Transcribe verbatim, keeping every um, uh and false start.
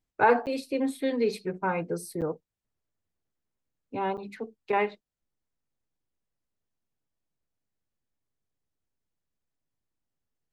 Belki de içtiğimiz suyun da hiçbir faydası yok. Yani çok ger